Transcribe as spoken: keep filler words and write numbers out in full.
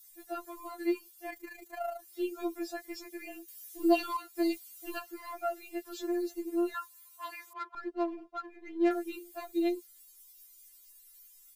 Etapa Madrid, certificado cinco empresas que se crean, un avance en la ciudad de Madrid, esto se le distribuye a la cuarta de todo un parque de Ñardi también.